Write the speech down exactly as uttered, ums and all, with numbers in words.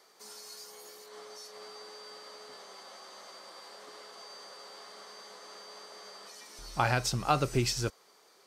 I had some other pieces of